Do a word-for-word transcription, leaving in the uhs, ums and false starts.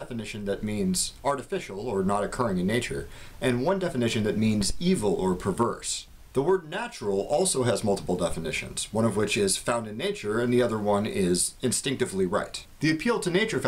definition that means artificial or not occurring in nature, and one definition that means evil or perverse. The word natural also has multiple definitions, one of which is found in nature and the other one is instinctively right. The appeal to nature